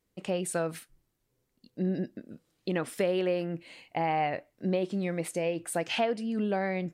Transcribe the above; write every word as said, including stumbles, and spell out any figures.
a case of, you know, failing, uh, making your mistakes? Like, how do you learn